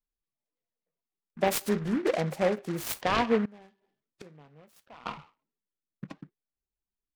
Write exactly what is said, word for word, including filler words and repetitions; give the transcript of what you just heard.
Das Debüt enthält die Ska-Hymne "Immer nur Ska".